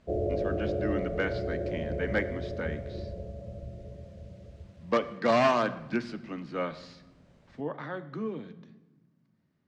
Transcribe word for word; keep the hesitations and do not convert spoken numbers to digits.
and are just doing the best they can. They make mistakes. But God disciplines us for our good.